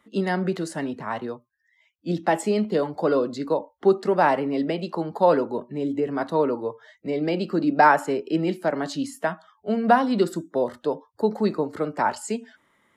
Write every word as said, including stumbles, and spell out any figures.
In ambito sanitario, il paziente oncologico può trovare nel medico oncologo, nel dermatologo, nel medico di base e nel farmacista un valido supporto con cui confrontarsi